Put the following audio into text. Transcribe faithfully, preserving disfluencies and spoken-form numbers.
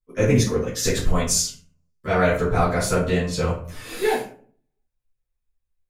I think he scored like six points right after Pal got subbed in. So yeah,